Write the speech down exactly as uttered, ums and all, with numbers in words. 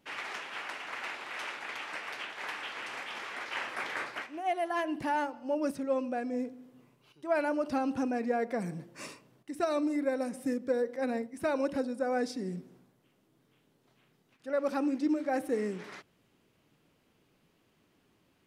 nele lanta mo botshelong ba me ke bana motho a mpha madi a kana ke sa mo irela sepe kana ke sa mo thatsetsa basheng ke leboga Modimo ka seo